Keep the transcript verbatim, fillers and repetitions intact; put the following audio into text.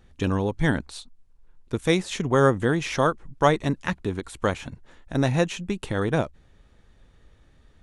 General appearance. The face should wear a very sharp, bright, and active expression, and the head should be carried up.